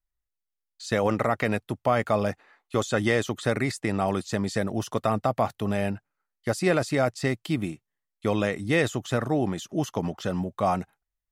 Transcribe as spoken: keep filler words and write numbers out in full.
Se on rakennettu paikalle, jossa Jeesuksen ristiinnaulitsemisen uskotaan tapahtuneen, ja siellä sijaitsee kivi, jolle Jeesuksen ruumis uskomuksen mukaan